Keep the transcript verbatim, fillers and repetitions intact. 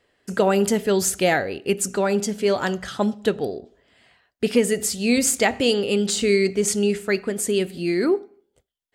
going to feel scary. It's going to feel uncomfortable because it's you stepping into this new frequency of you